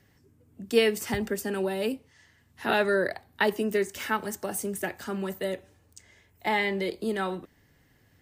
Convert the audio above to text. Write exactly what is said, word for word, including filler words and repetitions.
give ten percent away. However, I think there's countless blessings that come with it. And, you know,